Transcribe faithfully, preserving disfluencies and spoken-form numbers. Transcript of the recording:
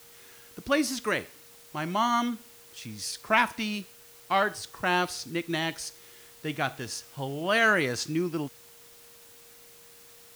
The place is great. My mom, she's crafty, arts, crafts, knickknacks. They got this hilarious new little